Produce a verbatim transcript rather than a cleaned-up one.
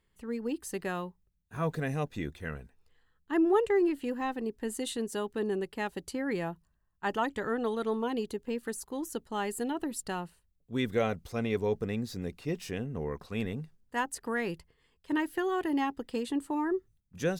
three weeks ago. How can I help you, Karen? I'm wondering if you have any positions open in the cafeteria. I'd like to earn a little money to pay for school supplies and other stuff. We've got plenty of openings in the kitchen or cleaning. That's great. Can I fill out an application form? Just